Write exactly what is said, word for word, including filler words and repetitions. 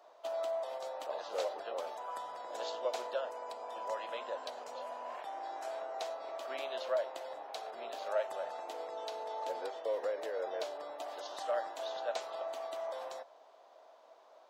And this is what we're doing. And this is what we've done. We've already made that difference. Green is right. Green is the right way. And this vote right here, I mean, just to start, just a stepping stone.